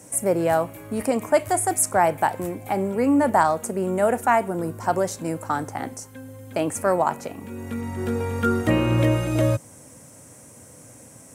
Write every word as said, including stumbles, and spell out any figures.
this video, you can click the subscribe button and ring the bell to be notified when we publish new content. Thanks for watching.